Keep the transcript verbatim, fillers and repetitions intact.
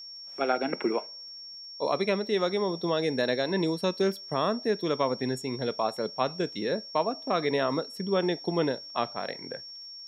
බලාගන්න පුළුවන්. අපි කැමති ඒ වගේම ඔබතුමාගෙන් දැනගන්න නිව් සවුත් වේල්ස් ප්‍රාන්තය තුල පවතින සිංහල පාසල් පද්ධතිය පවත්වාගෙන යාම සිදුවන්නේ කුමන ආකාරයෙන්ද?